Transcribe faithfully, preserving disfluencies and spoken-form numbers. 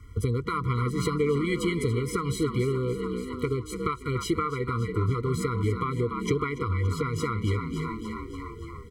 整个大盘还是相对弱，因为今天整个上市跌了大概七八呃七八百档的股票都下跌，八九九百档也下下跌。